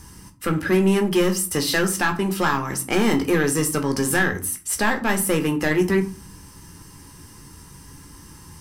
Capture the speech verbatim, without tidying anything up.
From premium gifts to show-stopping flowers and irresistible desserts, start by saving thirty-three